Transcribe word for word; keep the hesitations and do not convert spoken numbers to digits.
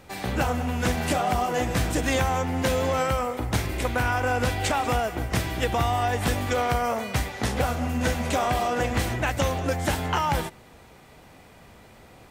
London calling to the underworld. Come out of the cupboard, you boys and girls. London calling, now don't look to us.